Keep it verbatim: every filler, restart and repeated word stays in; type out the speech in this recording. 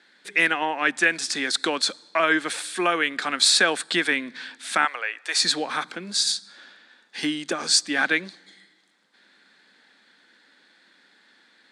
in our identity as God's overflowing, kind of self-giving family, this is what happens. He does the adding.